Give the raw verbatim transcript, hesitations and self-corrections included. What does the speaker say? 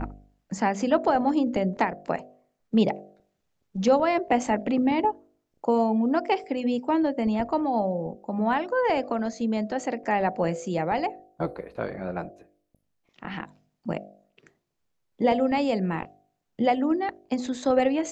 O sea, sí lo podemos intentar, pues. Mira, yo voy a empezar primero con uno que escribí cuando tenía como, como algo de conocimiento acerca de la poesía, ¿vale? Ok, está bien, adelante. Ajá, bueno. La luna y el mar. La luna, en su soberbia